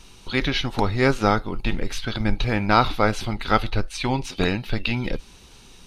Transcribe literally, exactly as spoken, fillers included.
theoretischen Vorhersage und dem experimentellen Nachweis von Gravitationswellen vergingen